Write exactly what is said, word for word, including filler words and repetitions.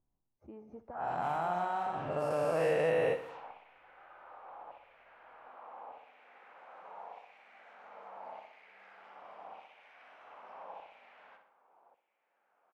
Sí, sí está. Ah, eh.